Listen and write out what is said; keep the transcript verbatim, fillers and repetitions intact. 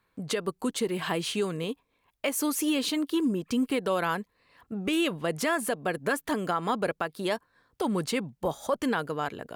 جب کچھ رہائشیوں نے ایسوسی ایشن کی میٹنگ کے دوران بے وجہ زبردست ہنگامہ برپا کیا تو مجھے بہت ناگوار لگا۔